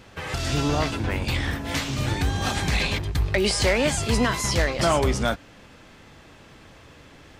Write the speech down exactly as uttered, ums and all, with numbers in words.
You love me. You know you love me. Are you serious? He's not serious. No, he's not.